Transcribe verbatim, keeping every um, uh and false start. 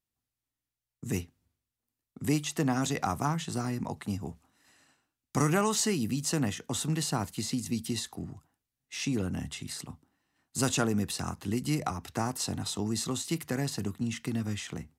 Vy. Vy, čtenáři, a váš zájem o knihu. Prodalo se jí více než osmdesát tisíc výtisků. Šílené číslo. Začali mi psát lidi a ptát se na souvislosti, které se do knížky nevešly.